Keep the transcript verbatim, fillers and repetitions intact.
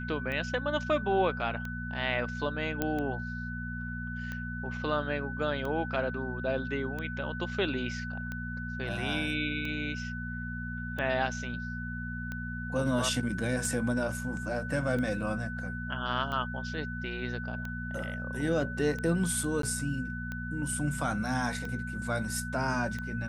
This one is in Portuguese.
Muito bem, a semana foi boa, cara. É, o Flamengo. O Flamengo ganhou, cara, do, da L D U, então eu tô feliz, cara. Feliz. Ah. É, assim. Quando o nosso time ganha, a semana até vai melhor, né, cara? Ah, com certeza, cara. É, eu... eu até. Eu não sou assim. Não sou um fanático, aquele que vai no estádio, aquele